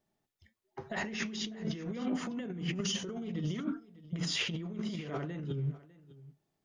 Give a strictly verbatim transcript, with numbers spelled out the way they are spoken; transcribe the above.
Aḥric wis i aɣ-d-yawi ɣef unamek n usefru ilelli deg tsekliwin tigraɣlanin.